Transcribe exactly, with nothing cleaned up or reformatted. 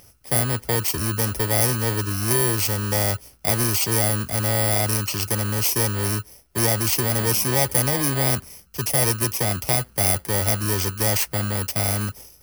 crime reports that you've been providing over the years, and uh, obviously I, I know our audience is going to miss you, and we, we obviously want to wish you luck. I know we want to try to get you on Talkback or have you as a guest one more time